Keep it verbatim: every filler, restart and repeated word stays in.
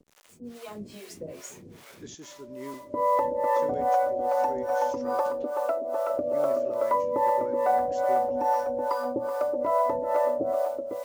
And Tuesdays. This is the new two-inch bore three-inch stroke uniflow engine to go in the next steam launch.